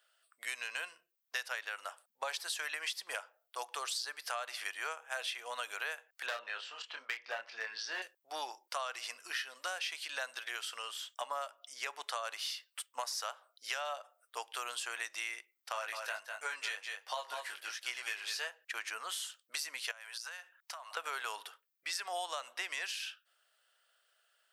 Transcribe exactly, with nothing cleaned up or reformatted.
gününün detaylarına. Başta söylemiştim ya, doktor size bir tarih veriyor. Her şeyi ona göre planlıyorsunuz. Tüm beklentilerinizi bu tarihin ışığında şekillendiriyorsunuz. Ama ya bu tarih tutmazsa, ya doktorun söylediği tarihten, tarihten önce, önce paldır küldür geliverirse çocuğunuz, bizim hikayemizde tam da böyle oldu. Bizim oğlan Demir